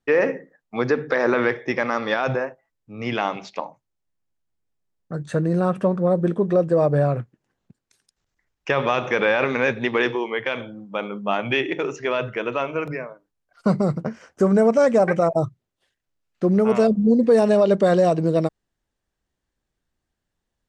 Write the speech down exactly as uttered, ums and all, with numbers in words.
ये मुझे पहला व्यक्ति का नाम याद है, नील आर्मस्ट्रॉन्ग। अच्छा, नील आर्मस्ट्रॉन्ग तुम्हारा बिल्कुल गलत जवाब है यार। क्या बात कर रहा है यार, मैंने इतनी बड़ी भूमिका बन- बांधी, उसके बाद गलत आंसर दिया मैंने। तुमने बताया क्या बताया? तुमने बताया हाँ। मून पे जाने वाले पहले आदमी का नाम।